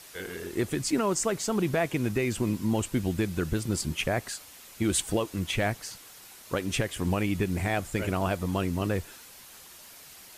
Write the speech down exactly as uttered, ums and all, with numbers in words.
if it's, you know, it's like somebody back in the days when most people did their business in checks. He was floating checks, writing checks for money he didn't have, thinking right. I'll have the money Monday.